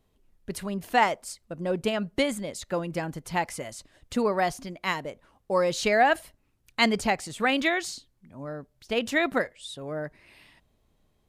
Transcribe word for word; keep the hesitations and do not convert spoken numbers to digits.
between feds who have no damn business going down to Texas to arrest an Abbott or a sheriff and the Texas Rangers or state troopers or